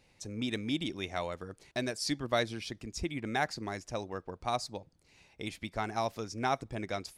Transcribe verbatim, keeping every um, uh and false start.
to meet immediately, however, and that supervisors should continue to maximize telework where possible. H B Con Alpha is not the Pentagon's